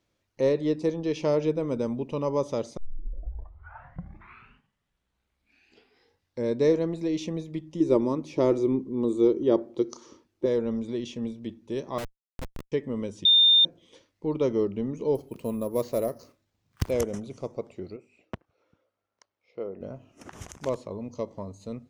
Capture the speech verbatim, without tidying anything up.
Eğer yeterince şarj edemeden butona basarsan devremizle işimiz bittiği zaman şarjımızı yaptık. Devremizle işimiz bitti. Çekmemesi için burada gördüğümüz off butonuna basarak devremizi kapatıyoruz. Şöyle basalım, kapansın.